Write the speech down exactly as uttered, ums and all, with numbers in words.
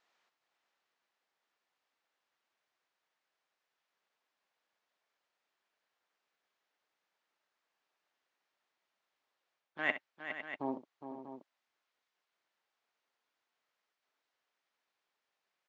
Ouais, ouais, ouais. Mmh, mmh mh.